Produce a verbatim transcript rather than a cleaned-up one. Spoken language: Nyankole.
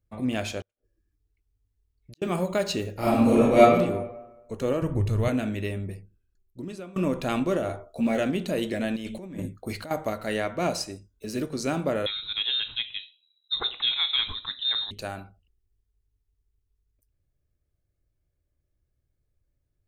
makumi ashatu. Gyemaho kakye aha mukono gwa buryo otoora oruguuto rwa Namirembe. Gumizamu nootambura kumara mita igana n'ikumi kuhika aha paaka ya baasi eziri kuzambarara itaano.